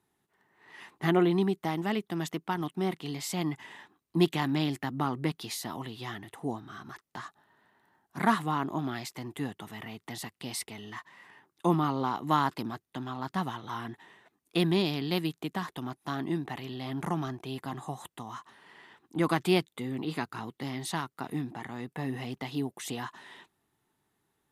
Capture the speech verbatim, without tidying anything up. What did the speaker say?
Hän oli nimittäin välittömästi pannut merkille sen, mikä meiltä Baalbekissa oli jäänyt huomaamatta. Rahvaanomaisten työtovereittensa keskellä, omalla vaatimattomalla tavallaan, Emee levitti tahtomattaan ympärilleen romantiikan hohtoa, joka tiettyyn ikäkauteen saakka ympäröi pöyheitä hiuksia